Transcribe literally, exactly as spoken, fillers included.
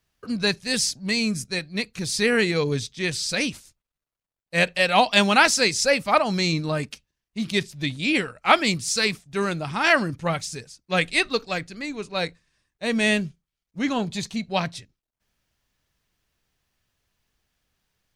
that this means that Nick Caserio is just safe at, at all. And when I say safe, I don't mean like he gets the year. I mean safe during the hiring process. Like it looked like to me was like, hey, man, we're going to just keep watching.